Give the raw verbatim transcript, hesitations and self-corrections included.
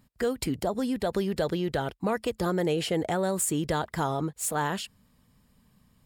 Go to www.market domination l l c dot com slash